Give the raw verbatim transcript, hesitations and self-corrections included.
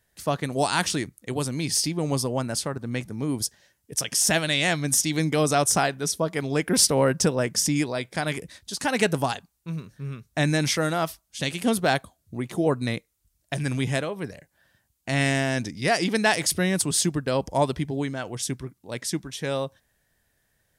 fucking, well, actually, it wasn't me. Steven was the one that started to make the moves. It's like seven a.m. and Steven goes outside this fucking liquor store to like see, like kind of, just kind of get the vibe. Mm-hmm, mm-hmm. And then sure enough, Shanky comes back, we coordinate, and then we head over there. And yeah, even that experience was super dope. All the people we met were super, like super chill.